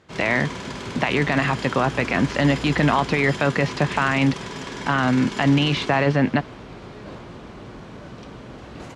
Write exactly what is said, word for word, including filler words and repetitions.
there that you're going to have to go up against. And if you can alter your focus to find um, a niche that isn't